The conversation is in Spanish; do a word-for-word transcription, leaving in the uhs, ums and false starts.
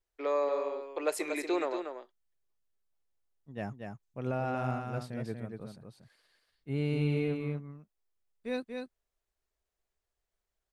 Lo, por la similitud nomás. Ya, ya, por la, la, la similitud, similitud entonces. entonces. Y... y